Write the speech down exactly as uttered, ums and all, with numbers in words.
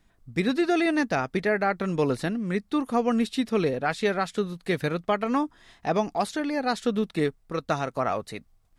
বিরোধী দলীয় নেতা পিটার ডাটন বলেছেন, মৃত্যুর খবর নিশ্চিত হলে রাশিয়ার রাষ্ট্রদূতকে ফেরত পাঠানো এবং অস্ট্রেলিয়ার রাষ্ট্রদূতকে প্রত্যাহার করা উচিত।